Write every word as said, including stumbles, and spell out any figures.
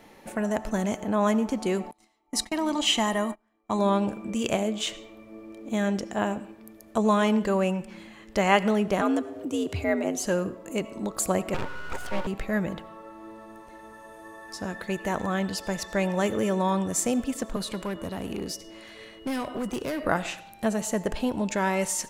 in front of that planet, and all I need to do is create a little shadow along the edge and uh, a line going diagonally down the, the pyramid so it looks like a three D pyramid. So I'll create that line just by spraying lightly along the same piece of poster board that I used. Now with the airbrush, as I said, the paint will dry as